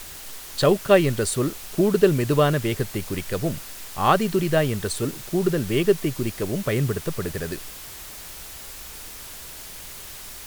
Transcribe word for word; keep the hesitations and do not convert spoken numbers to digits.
சௌகா என்ற சொல் கூடுதல் மெதுவான வேகத்தை குறிக்கவும், ஆதிதுரிதா என்ற சொல் கூடுதல் வேகத்தை குறிக்கவும் பயன்படுத்தப்படுகிறது.